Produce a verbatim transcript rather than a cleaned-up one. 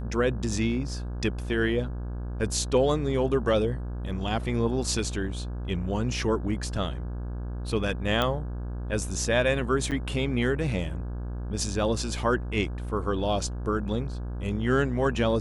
dread disease, diphtheria, had stolen the older brother and laughing little sisters in one short week's time, so that now, as the sad anniversary came nearer to hand, Missus Ellis's heart ached for her lost birdlings and yearned more jealously